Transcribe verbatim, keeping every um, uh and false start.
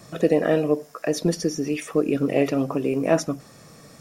machte den Eindruck, als müsste sie sich vor ihren älteren Kollegen erst noch